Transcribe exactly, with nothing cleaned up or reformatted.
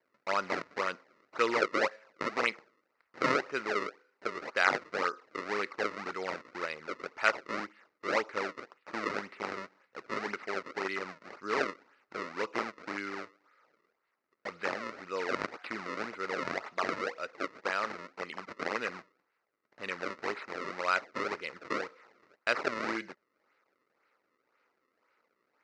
on the front. So look, I think go to the to the stats for really closing the door on Tulane. It's a pesky, well-coached, two-win team that's moving to Ford Stadium. It's really they're looking to avenge the last two meetings where they lost about a touchdown in each win and, and in one place in the last four games. So S M U